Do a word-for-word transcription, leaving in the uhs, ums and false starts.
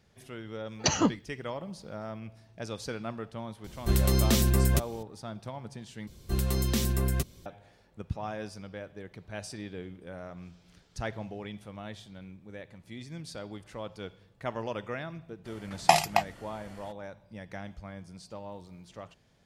Through um, big ticket items. Um, as I've said a number of times, we're trying to go fast and slow all at the same time. It's interesting about the players and about their capacity to um, take on board information and without confusing them. So we've tried to cover a lot of ground, but do it in a systematic way and roll out, you know, game plans and styles and structure.